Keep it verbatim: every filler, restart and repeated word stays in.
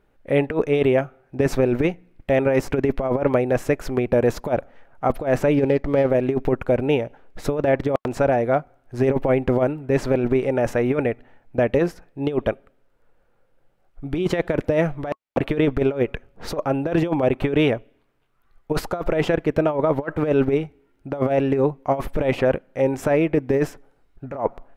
into area, this will be ten raised to the power minus six metre square. आपको ऐसा unit में value put करनी है सो so that जो answer आएगा zero point one, this will be in SI unit, that is Newton. B check करते हैं bye mercury below it. सो अंदर जो मर्क्यूरी है उसका प्रेशर कितना होगा, what will be the value of pressure inside this drop.